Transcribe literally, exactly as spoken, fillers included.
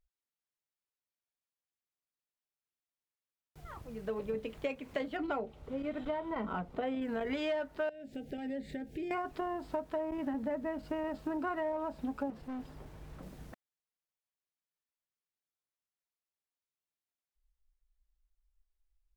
Tik te žinau. Tai ir gana. Ateina lietus, atneša pietus, ateina debesis, nugarėlas nukasės.